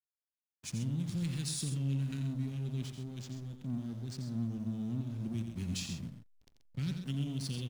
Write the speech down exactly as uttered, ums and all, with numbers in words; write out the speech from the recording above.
شما میخوای حس و حال انبیا رو داشته باشی وقتی مجلس امیرالمومنین اهل بیت بنشینی. بعد امام صادق